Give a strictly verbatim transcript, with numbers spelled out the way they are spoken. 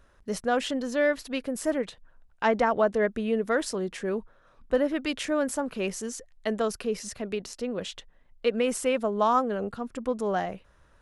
This notion deserves to be considered. I doubt whether it be universally true, but if it be true in some cases, and those cases can be distinguished, it may save a long and uncomfortable delay.